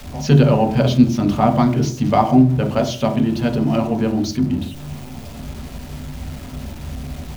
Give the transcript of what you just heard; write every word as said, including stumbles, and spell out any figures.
Ziel der Europäischen Zentralbank ist die Wahrung der Preisstabilität im Euro-Währungsgebiet.